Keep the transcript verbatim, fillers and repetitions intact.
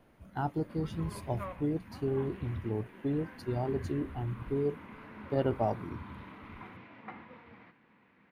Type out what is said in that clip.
Applications of queer theory include queer theology and queer pedagogy.